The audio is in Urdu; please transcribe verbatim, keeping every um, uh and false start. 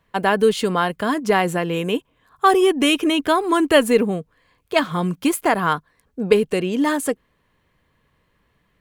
اعداد و شمار کا جائزہ لینے اور یہ دیکھنے کا منتظر ہوں کہ ہم کس طرح بہتری لا سکتے ہیں۔